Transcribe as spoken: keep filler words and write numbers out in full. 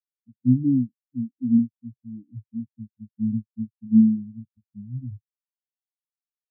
Como o o meu